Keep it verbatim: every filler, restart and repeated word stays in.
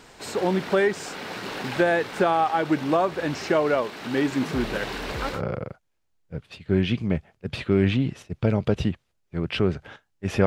It's the only place that uh, I would love and shout out. Amazing food there. Euh, euh, psychologique, mais la psychologie, c'est pas l'empathie, c'est autre chose. Et c'est